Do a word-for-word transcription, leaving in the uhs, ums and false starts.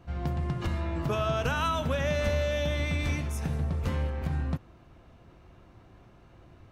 but I'll wait.